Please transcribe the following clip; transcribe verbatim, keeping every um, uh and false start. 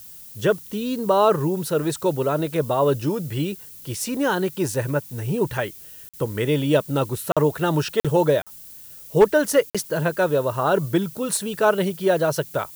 जब तीन बार room service को बुलाने के बावजूद भी किसी ने आने की ज़हमत नहीं उठाई तो मेरे लिए अपना गुस्सा रोकना मुश्किल हो गया। होटल से इस तरह का व्यवहार बिल्कुल स्वीकार नहीं किया जा सकता।